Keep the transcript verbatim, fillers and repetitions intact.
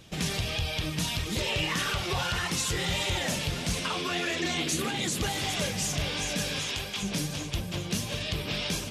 Yeah, I'm watching. I'm wearing X-ray specs.